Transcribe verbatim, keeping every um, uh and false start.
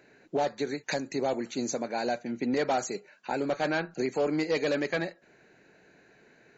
waajjirri kantiibaa bulchiinsa magaalaa Finfinnee baase. Haaluma kanaan riifoormii eegalame kana